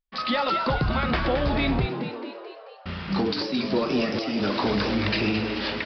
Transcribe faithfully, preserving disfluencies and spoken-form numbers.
Y'all have got man folding. Go to C four E N T dot co dot U K.